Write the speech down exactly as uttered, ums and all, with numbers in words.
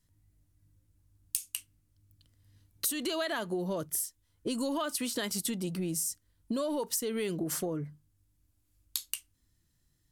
Today weather go hot. E go hot reach ninety-two degrees. No hope say rain go fall.